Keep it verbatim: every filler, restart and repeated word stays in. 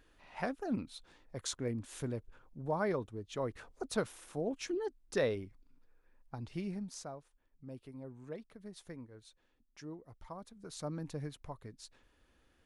"Heavens!" exclaimed Philip, wild with joy. "What a fortunate day!" And he himself, making a rake of his fingers, drew a part of the sum into his pockets.